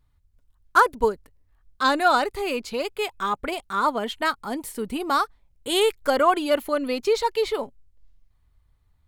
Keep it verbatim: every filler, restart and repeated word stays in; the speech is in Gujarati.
અદ્ભુત! આનો અર્થ એ છે કે આપણે આ વર્ષના અંત સુધીમાં એક કરોડ ઇયરફોન વેચી શકીશું!